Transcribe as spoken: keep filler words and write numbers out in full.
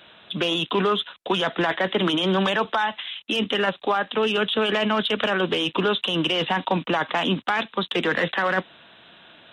vehículos cuya placa termine en número par y entre las cuatro y ocho de la noche para los vehículos que ingresan con placa impar. Posterior a esta hora